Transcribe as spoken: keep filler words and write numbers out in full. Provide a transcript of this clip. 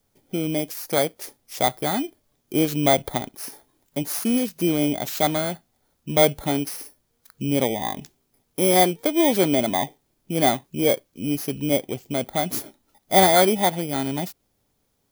who makes striped shotgun, is Mud Punch. And she is doing a summer Mud Punch knit-along. And the rules are minimal. You know, you, you should knit with Mud Punch. And I already have her yarn in my